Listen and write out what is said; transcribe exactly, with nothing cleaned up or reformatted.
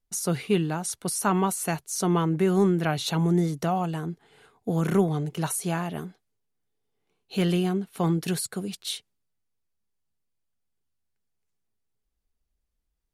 så hyllas på samma sätt som man beundrar Chamonixdalen och Rhône-glaciären. Helene von Druskowicz.